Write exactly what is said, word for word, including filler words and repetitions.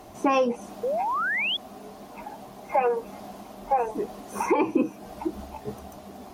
Seis. Seis. Seis. Seis.